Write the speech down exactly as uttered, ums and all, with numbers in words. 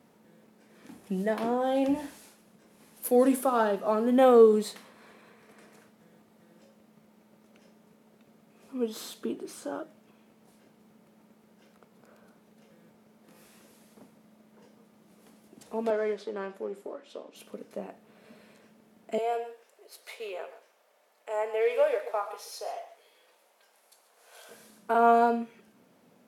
nine forty-five on the nose. I'm going to just speed this up. On my radio say nine forty-four, so I'll just put it that. And it's P M And there you go, your clock is set. Um,